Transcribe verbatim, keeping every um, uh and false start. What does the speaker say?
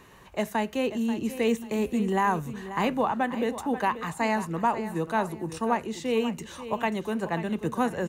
Efake i-face in love. Hayibo abantu bethuka asayazi noba uVuyokazi uthrowa ishade okanye kwenzeka ntoni because